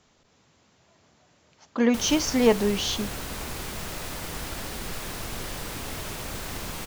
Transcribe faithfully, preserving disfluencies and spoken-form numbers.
включи следующий